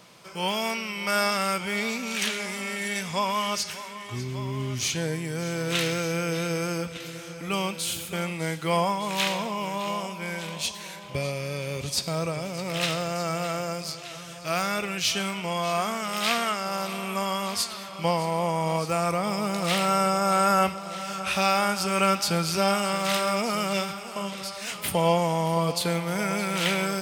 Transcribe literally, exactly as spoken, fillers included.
اون معبی هاست گوشه لطف نگاهش برتر از عرش معلاست. مادرم حضرت زهراست، فاطمه